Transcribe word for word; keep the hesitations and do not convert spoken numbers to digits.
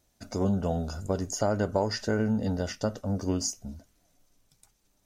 Gründung war die Zahl der Baustellen in der Stadt am größten.